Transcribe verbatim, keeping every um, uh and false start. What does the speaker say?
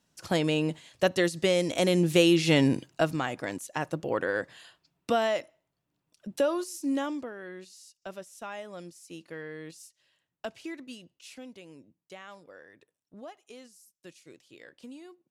claiming that there's been an invasion of migrants at the border. But those numbers of asylum seekers appear to be trending downward. What is the truth here? Can you